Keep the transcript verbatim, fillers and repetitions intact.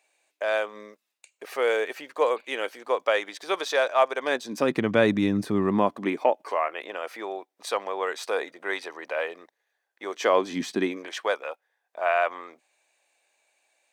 um, for if you've got you know if you've got babies, because obviously I, I would imagine taking a baby into a remarkably hot climate. You know, if you're somewhere where it's thirty degrees every day and your child's used to the English weather, um,